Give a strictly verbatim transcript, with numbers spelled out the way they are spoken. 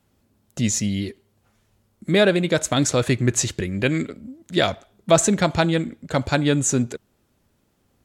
die sie mehr oder weniger zwangsläufig mit sich bringen. Denn ja, was sind Kampagnen? Kampagnen sind